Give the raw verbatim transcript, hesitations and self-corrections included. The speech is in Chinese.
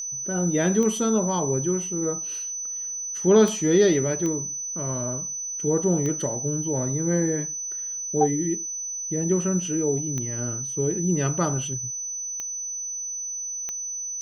但研究生的话，我就是除了学业以外就，呃着重于找工作了，因为我于研究生只有一年，所以一年半的时间。